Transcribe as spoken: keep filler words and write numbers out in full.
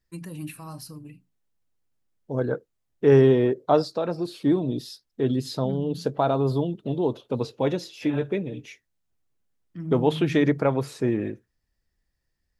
Muita gente fala sobre. Olha, é, as histórias dos filmes, eles são Uhum. separadas um, um do outro, então você pode assistir independente. Eu vou sugerir Hum, para você